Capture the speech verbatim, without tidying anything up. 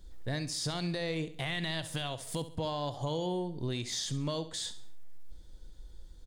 Then Sunday, N F L football. Holy smokes.